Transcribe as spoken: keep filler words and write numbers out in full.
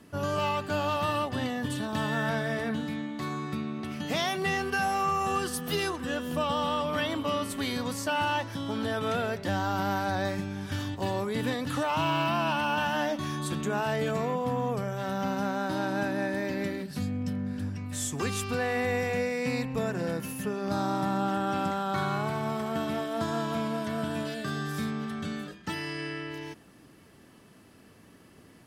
I'll go in time, and in those beautiful rainbows we will sigh. We'll never die or even cry, so dry your eyes. Switchblade butterflies.